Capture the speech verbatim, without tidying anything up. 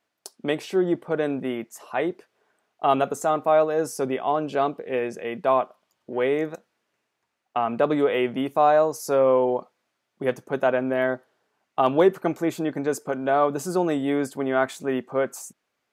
make sure you put in the type um, that the sound file is. So the on jump is a .wave um, W A V file, so we have to put that in there. Um, wait for completion, you can just put no. This is only used when you actually put